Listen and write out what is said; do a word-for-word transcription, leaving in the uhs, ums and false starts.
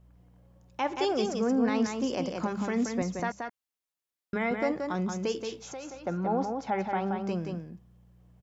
Everything is going nicely at the conference when suddenly an American on stage says the most terrifying thing.